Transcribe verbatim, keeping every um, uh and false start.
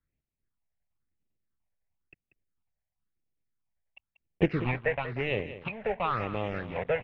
그치, 갈 때 당시에 상도가 아마 여덟